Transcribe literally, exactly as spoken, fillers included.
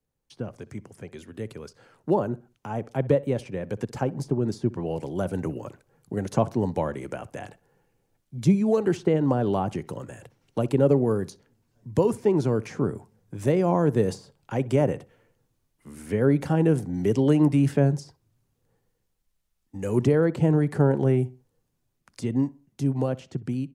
stuff that people think is ridiculous. One, I, I bet yesterday, I bet the Titans to win the Super Bowl at eleven to one. We're going to talk to Lombardi about that. Do you understand my logic on that? Like, in other words, both things are true. They are this, I get it, very kind of middling defense. No Derrick Henry currently. Didn't do much to beat